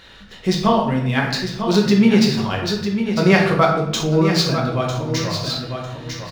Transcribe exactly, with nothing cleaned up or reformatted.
His partner in the act was a diminutive height, and the acrobat looked taller and slender by contrast.